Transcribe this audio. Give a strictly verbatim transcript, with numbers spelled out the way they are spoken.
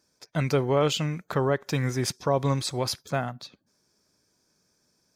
And a version correcting these problems was planned.